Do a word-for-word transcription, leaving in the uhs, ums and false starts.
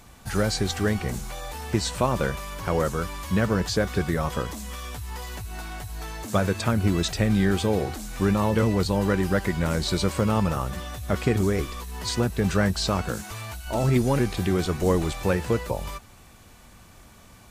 dress his drinking. His father, however, never accepted the offer. By the time he was ten years old, Ronaldo was already recognized as a phenomenon, a kid who ate, slept and drank soccer. All he wanted to do as a boy was play football.